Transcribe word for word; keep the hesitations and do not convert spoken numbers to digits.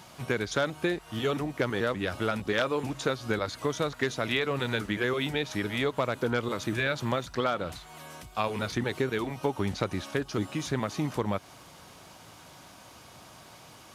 Interesante, yo nunca me había planteado muchas de las cosas que salieron en el video y me sirvió para tener las ideas más claras. Aún así me quedé un poco insatisfecho y quise más información.